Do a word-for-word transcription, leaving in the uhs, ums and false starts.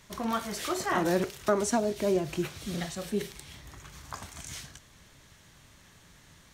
¿Cómo haces cosas? A ver, vamos a ver qué hay aquí. Mira, Sofía.